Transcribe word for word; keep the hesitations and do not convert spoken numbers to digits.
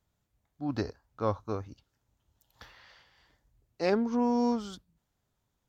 بوده گاه گاهی. امروز